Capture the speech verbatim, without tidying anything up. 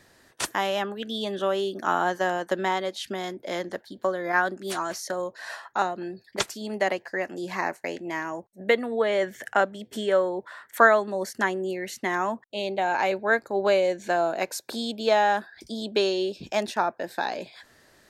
I am really enjoying uh, the the management and the people around me. Also, um, the team that I currently have right now. Been with a B P O for almost nine years now, and uh, I work with uh, Expedia, eBay, and Shopify.